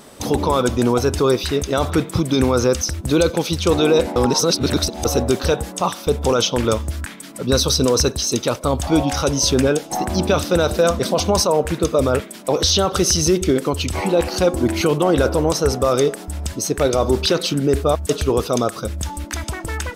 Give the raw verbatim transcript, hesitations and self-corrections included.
Croquant avec des noisettes torréfiées et un peu de poudre de noisettes, de la confiture de lait. On est une recette de crêpes parfaite pour la Chandeleur. Bien sûr, c'est une recette qui s'écarte un peu du traditionnel. C'est hyper fun à faire et franchement, ça rend plutôt pas mal. Alors, je tiens à préciser que quand tu cuis la crêpe, le cure-dent, il a tendance à se barrer. Mais c'est pas grave, au pire, tu le mets pas et tu le refermes après.